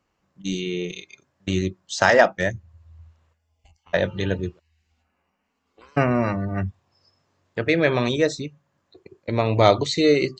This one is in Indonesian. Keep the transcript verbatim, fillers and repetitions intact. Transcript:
di di sayap ya, sayap dia lebih. Hmm. Tapi memang iya sih, emang bagus sih